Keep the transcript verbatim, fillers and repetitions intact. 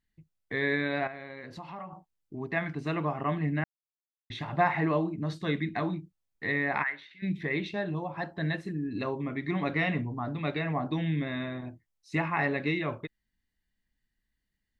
آه، صحراء، وتعمل تزلج على الرمل هناك. شعبها حلو قوي، ناس طيبين قوي. آه، عايشين في عيشه اللي هو حتى الناس اللي لو ما بيجي لهم اجانب، هم عندهم اجانب وعندهم آه، سياحه علاجيه وكده.